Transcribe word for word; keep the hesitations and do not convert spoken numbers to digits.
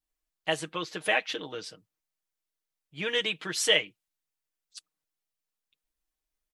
as opposed to factionalism. Unity per se.